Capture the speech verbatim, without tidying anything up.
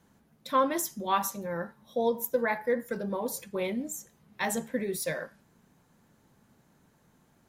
Thomas Wasinger holds the record for the most wins as a producer.